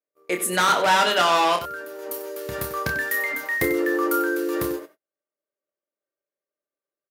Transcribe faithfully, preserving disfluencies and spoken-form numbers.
It's not loud at all.